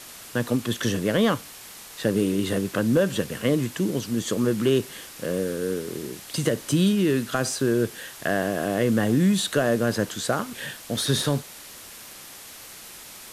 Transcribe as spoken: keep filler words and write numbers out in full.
Parce que j'avais rien. J'avais, j'avais pas de meubles, j'avais rien du tout. Je me suis remeublé euh, petit à petit, euh, grâce euh, à Emmaüs, grâce à tout ça. On se sent